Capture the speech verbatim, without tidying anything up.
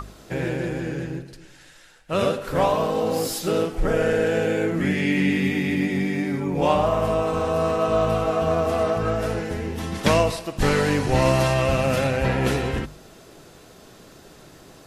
Across the prairie wide, across the prairie wide.